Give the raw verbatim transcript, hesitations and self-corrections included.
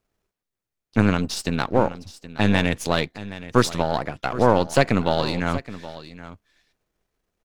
And then I'm just in that world. And, just in that and then it's like, and then it's first like, of all, I got that world. All, Second of all, you know, second of all, you know,